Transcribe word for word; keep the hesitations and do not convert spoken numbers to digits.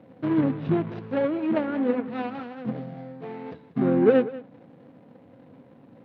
Chick laid on your heart.